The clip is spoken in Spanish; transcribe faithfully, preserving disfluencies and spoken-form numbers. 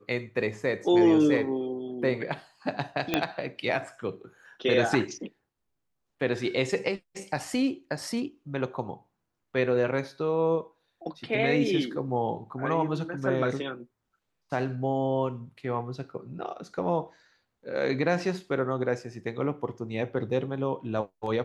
entre sets, uh, medio set. Tenga. Qué asco. Qué pero asco. sí, pero sí, ese es así, así me lo como. Pero de resto, okay. si tú me dices como, ¿cómo no vamos a comer salvación. salmón? ¿Qué vamos a comer? No, es como, uh, gracias, pero no gracias. Si tengo la oportunidad de perdérmelo, la voy a